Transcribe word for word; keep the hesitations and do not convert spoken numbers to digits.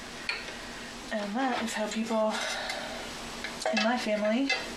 And that is how people in my family